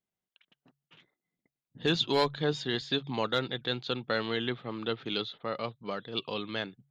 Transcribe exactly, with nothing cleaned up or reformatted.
His work has received modern attention primarily from the philosophy of Bertell Ollman.